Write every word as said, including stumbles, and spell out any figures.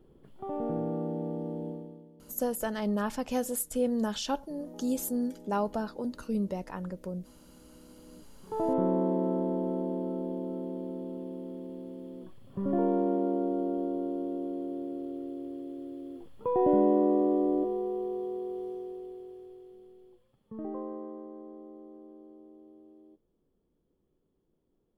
Da ist an ein Nahverkehrssystem nach Schotten, Gießen, Laubach und Grünberg angebunden.